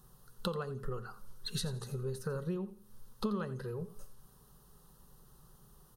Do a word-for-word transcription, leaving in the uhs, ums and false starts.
tot l'any plora. Si Sant Silvestre riu, tot l'any riu.